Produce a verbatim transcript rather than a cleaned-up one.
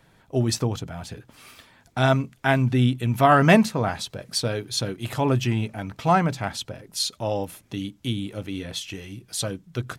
always thought about it. Um, and the environmental aspects, so so ecology and climate aspects of the E of E S G, so the